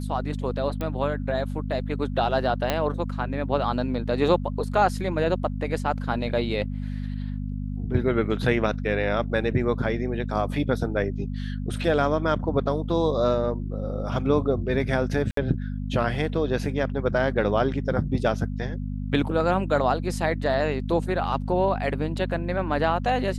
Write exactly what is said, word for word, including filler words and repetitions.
स्वादिष्ट होता है, उसमें बहुत ड्राई फ्रूट टाइप के कुछ डाला जाता है और उसको खाने में बहुत आनंद मिलता है, जिसको प- उसका असली मजा तो पत्ते के साथ खाने का ही है। बिल्कुल बिल्कुल सही बात कह रहे हैं आप। मैंने भी वो खाई थी, मुझे काफी पसंद आई थी। उसके अलावा मैं आपको बताऊं तो अ, अ, हम लोग मेरे ख्याल से फिर चाहें तो जैसे कि आपने बताया गढ़वाल की तरफ भी जा सकते हैं। बिल्कुल, अगर हम गढ़वाल की साइड जाए तो फिर आपको एडवेंचर करने में मजा आता है, जैसे